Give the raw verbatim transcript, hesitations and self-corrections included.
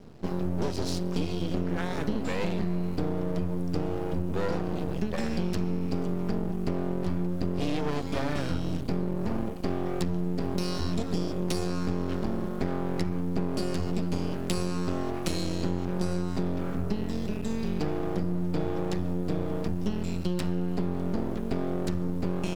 was a steep riding rain, but he went down, he went down.